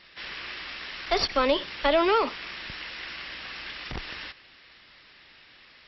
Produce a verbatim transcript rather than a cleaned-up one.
That's funny. I don't know.